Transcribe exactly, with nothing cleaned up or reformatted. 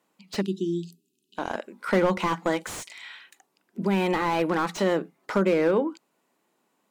typically uh, cradle Catholics. When I went off to Purdue,